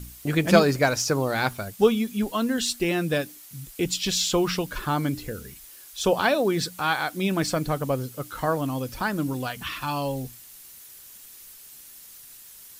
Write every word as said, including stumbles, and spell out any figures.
You can tell you, he's got a similar affect. Well, you, you understand that it's just social commentary. So I always, I, me and my son talk about this, uh, Carlin all the time, and we're like, how